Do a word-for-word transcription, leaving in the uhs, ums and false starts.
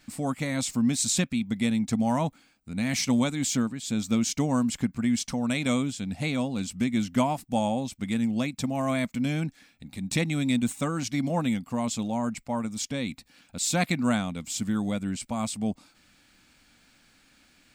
Forecast for Mississippi beginning tomorrow. The National Weather Service says those storms could produce tornadoes and hail as big as golf balls beginning late tomorrow afternoon and continuing into Thursday morning across a large part of the state. A second round of severe weather is possible